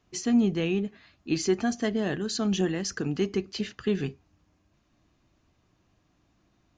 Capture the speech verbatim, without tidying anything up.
Sunnydale, il s'est installé à Los Angeles comme détective privé.